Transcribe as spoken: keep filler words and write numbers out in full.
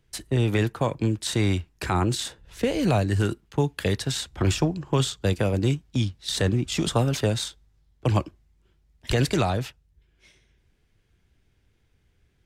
velkommen til Karens ferielejlighed på Gretas pension hos Rikke og René i Sandvig syvogtredive halvfjerds Bornholm. Ganske live.